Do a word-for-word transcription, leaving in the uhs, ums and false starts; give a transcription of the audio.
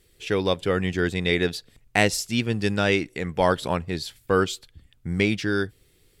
show love to our New Jersey natives, as Steven DeKnight embarks on his first major